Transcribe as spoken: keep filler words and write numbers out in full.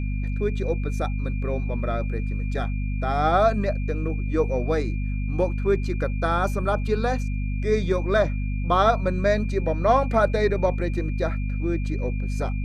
ធ្វើជាឧបសគ្គមិនព្រមបម្រើព្រះជាម្ចាស់តើអ្នកទាំងនោះយកអ្វីមកធ្វើជាកត្តាសម្រាប់ជាលេសគេយកលេសបើមិនមែនជាបំណងផាតីរបស់ព្រះជាម្ចាស់ធ្វើជាឧបសគ្គ